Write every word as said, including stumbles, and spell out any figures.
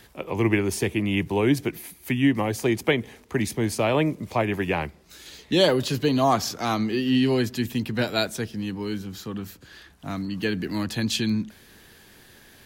a little bit of the second year blues, but for you mostly, it's been pretty smooth sailing and played every game. Yeah, which has been nice. Um, you always do think about that second year blues of sort of um, you get a bit more attention.